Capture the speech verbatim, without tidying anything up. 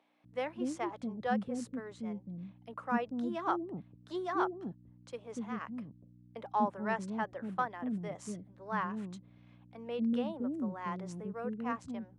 There he sat and dug his spurs in, and cried, "Gee up! Gee up!" to his hack, and all the rest had their fun out of this, and laughed, and made game of the lad as they rode past him